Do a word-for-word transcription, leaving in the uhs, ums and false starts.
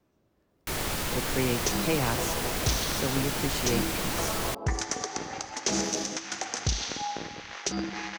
will create chaos, so we appreciate peace.